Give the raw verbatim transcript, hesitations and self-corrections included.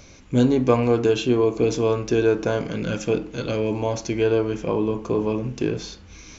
many Bangladeshi workers volunteer their time and effort at our mosques together with our local volunteers